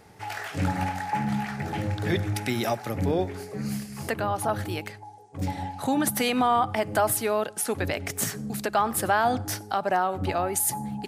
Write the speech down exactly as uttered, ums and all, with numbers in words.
Heute bei «Apropos» der Gaza-Krieg. Kaum ein Thema hat dieses Jahr so bewegt. Auf der ganzen Welt, aber auch bei uns in